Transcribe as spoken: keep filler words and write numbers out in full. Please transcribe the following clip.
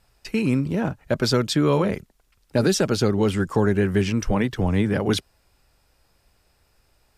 Yeah, episode two oh eight. Now, this episode was recorded at Vision twenty twenty. That was